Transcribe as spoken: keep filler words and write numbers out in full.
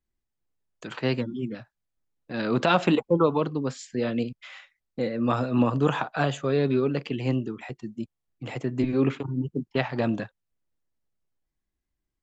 تركيا جميلة. آه، وتعرف اللي حلوة برضو بس يعني آه، مه- مهدور حقها شوية، بيقول لك الهند والحتت دي، الحتت دي بيقولوا فيها أماكن سياحة جامدة.